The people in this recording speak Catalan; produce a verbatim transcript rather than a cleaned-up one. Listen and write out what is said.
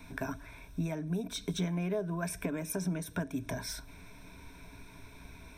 i al mig genera dues cabesses més petites.